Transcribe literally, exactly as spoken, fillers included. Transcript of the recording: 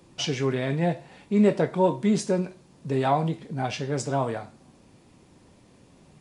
naše življenje in je tako bistven dejavnik našega zdravja.